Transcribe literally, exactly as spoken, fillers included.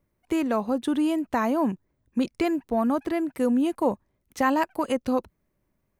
ᱛᱮ ᱞᱚᱦᱚᱡᱩᱨᱤᱭᱮᱱ ᱛᱟᱭᱚᱢ ᱢᱤᱫᱴᱟᱝ ᱯᱚᱱᱚᱛ ᱨᱮᱱ ᱠᱟᱹᱢᱤᱭᱟᱹ ᱠᱚ ᱪᱟᱞᱟᱜ ᱠᱚ ᱮᱛᱚᱦᱚᱵ